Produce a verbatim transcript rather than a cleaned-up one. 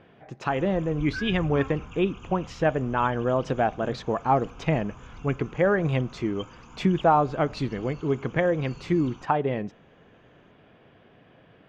to tight end, and you see him with an eight point seven nine relative athletic score out of ten when comparing him to two thousand. Oh, excuse me, when, when comparing him to tight ends